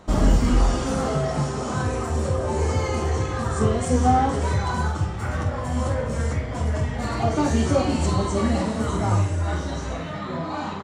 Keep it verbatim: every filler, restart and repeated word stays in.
所以说呢，我到底做第几个节目我都不知道。